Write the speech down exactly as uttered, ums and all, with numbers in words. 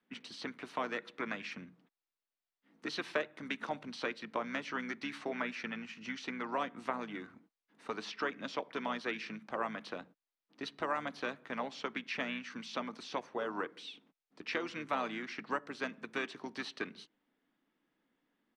to simplify the explanation. This effect can be compensated by measuring the deformation and introducing the right value for the straightness optimization parameter. This parameter can also be changed from some of the software R I Ps. The chosen value should represent the vertical distance.